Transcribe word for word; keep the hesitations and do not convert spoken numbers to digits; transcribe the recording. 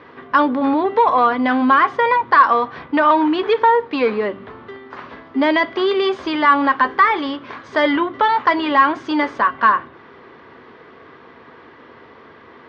ang bumubuo ng masa ng tao noong medieval period. Nanatili silang nakatali sa lupang kanilang sinasaka.